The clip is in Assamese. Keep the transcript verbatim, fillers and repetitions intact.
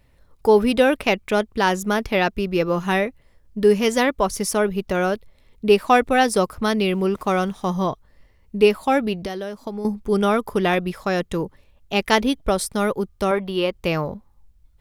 ক'ভিডৰ ক্ষেত্ৰত প্লাজমা থেৰাপি ব্যৱহাৰ দুহেজাৰ পঁচিছৰ ভিতৰত দেশৰ পৰা যক্ষ্মা নিৰ্মূলকৰণসহ দেশৰ বিদ্যালয়সমূহ পুনৰ খোলাৰ বিষয়তো একাধিক প্ৰশ্নৰ উত্তৰ দিয়ে তেওঁ।